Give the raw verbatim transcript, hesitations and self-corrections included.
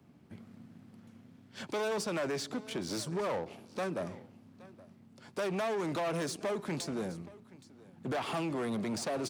But they also know their scriptures as well, don't they? They know when God has spoken to them about hungering and being satisfied.